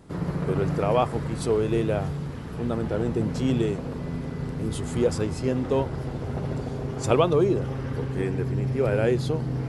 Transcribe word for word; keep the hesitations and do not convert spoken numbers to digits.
Pero el trabajo que hizo Vilela, fundamentalmente en Chile, en su Fiat seiscientos, salvando vidas, porque en definitiva era eso.